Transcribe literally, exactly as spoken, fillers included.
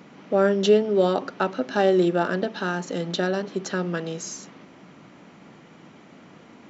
Waringin Walk Upper Paya Lebar Underpass and Jalan Hitam Manis